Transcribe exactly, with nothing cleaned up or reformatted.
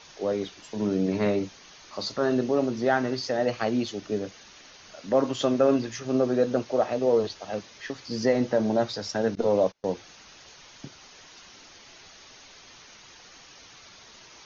كويس وصلوا للنهائي، خاصة إن بيراميدز يعني لسه نادي حديث وكده. برضه صن داونز بشوف إنه بيقدم كرة حلوة ويستحق. شفت إزاي أنت المنافسة السنة دي في دوري الأبطال؟